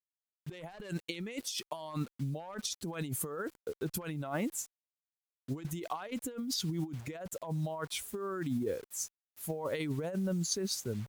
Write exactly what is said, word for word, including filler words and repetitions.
they had an image on March twenty-first, uh, twenty-ninth with the items we would get on March thirtieth for a random system.